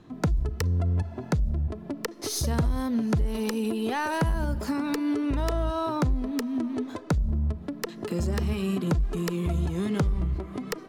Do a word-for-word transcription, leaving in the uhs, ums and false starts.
Someday I'll come home, 'cause I hate it here, you know.